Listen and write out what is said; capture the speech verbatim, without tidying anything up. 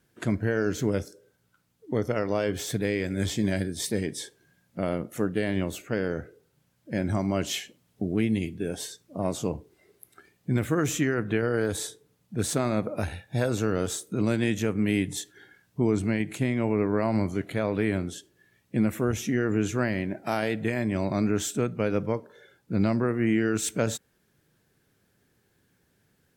compares with with our lives today in this United States uh, for Daniel's prayer and how much we need this also. In the first year of Darius, the son of Ahasuerus, the lineage of Medes, who was made king over the realm of the Chaldeans, in the first year of his reign, I, Daniel, understood by the book the number of years specified